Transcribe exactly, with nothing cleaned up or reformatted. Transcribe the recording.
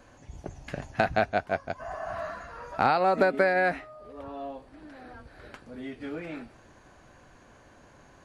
Halo Teteh. Hello. What are you doing?